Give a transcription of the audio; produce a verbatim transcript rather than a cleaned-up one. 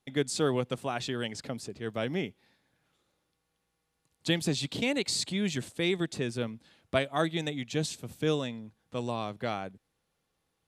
good sir with the flashy rings, come sit here by me. James says you can't excuse your favoritism by arguing that you're just fulfilling the law of God.